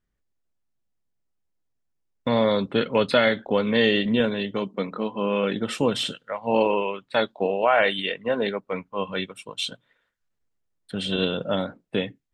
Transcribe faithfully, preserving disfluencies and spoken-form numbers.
嗯，对，我在国内念了一个本科和一个硕士，然后在国外也念了一个本科和一个硕士，就是嗯，对。